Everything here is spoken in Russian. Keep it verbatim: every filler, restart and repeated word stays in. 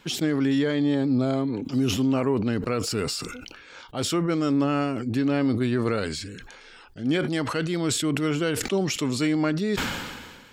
влияние на международные процессы, особенно на динамику Евразии. Нет необходимости утверждать в том, что взаимодействие